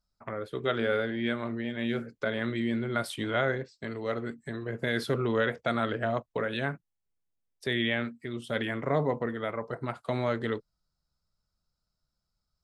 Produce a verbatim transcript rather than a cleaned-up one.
Ahora su calidad de vida, más bien ellos estarían viviendo en las ciudades en lugar de, en vez de esos lugares tan alejados por allá. Seguirían y usarían ropa porque la ropa es más cómoda que lo